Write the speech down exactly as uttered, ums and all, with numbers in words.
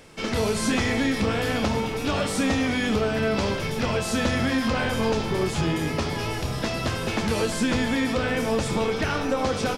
Noi si vivremo, noi si vivremo, noi si vivremo così. Noi si vivremo sporcandoci